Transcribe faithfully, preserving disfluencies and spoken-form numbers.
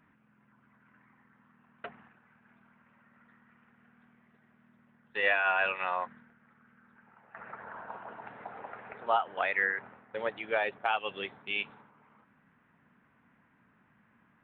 So yeah, I don't know. It's a lot lighter than what you guys probably see.